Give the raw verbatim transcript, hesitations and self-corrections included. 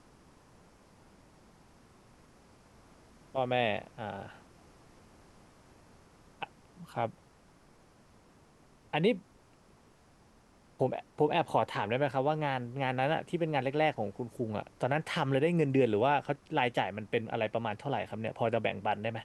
พ่อแม่อ่าครับอันนี้ผมผมแอบขอถามได้ไหมครับว่างานงานนั้นอะที่เป็นงานแรกๆของคุณคุงอะตอนนั้นทำเลยได้เงินเดือนหรือว่าเขารายจ่ายมันเป็นอะไรประมาณเท่าไหร่ครับเนี่ยพอจะแบ่งปันได้ไหม